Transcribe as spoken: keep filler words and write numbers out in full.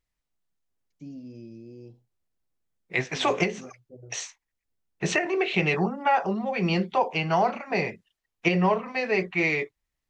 Sí, Es, eso claro, es, claro, claro. es- ese anime generó una- un movimiento enorme, enorme de que